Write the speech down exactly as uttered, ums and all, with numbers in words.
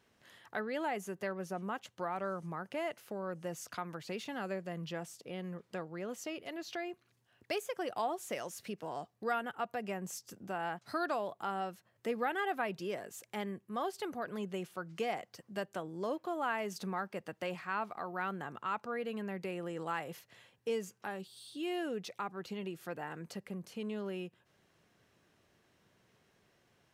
I realized that there was a much broader market for this conversation other than just in the real estate industry. Basically, all salespeople run up against the hurdle of they run out of ideas. And most importantly, they forget that the localized market that they have around them operating in their daily life is a huge opportunity for them to continually